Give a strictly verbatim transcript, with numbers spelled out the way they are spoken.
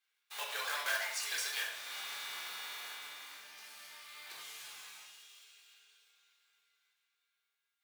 Hope you'll come back and see us again.